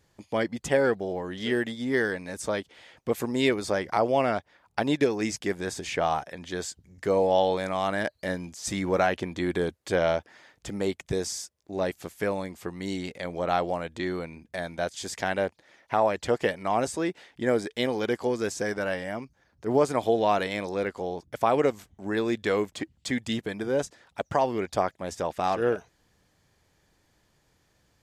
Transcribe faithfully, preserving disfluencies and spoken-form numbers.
might be terrible or year to year. And it's like, but for me, it was like, I want to, I need to at least give this a shot and just go all in on it and see what I can do to, to, to make this life fulfilling for me and what I want to do. And, and that's just kind of how I took it. And honestly, you know, as analytical as I say that I am, there wasn't a whole lot of analytical. If I would have really dove too, too deep into this, I probably would have talked myself out sure. of it.